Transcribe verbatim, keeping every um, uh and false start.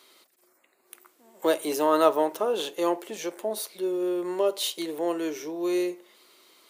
Ouais, ils ont un avantage et en plus, je pense le match, ils vont le jouer.